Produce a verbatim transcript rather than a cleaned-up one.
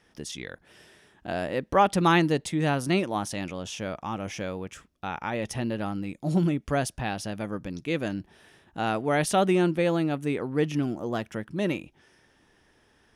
this year. Uh, it brought to mind the two thousand eight Los Angeles show, Auto Show, which uh, I attended on the only press pass I've ever been given, uh, where I saw the unveiling of the original electric Mini.